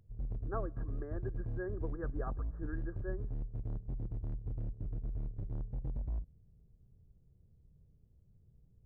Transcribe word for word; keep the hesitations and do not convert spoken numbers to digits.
not only commanded to sing, but we have the opportunity to sing.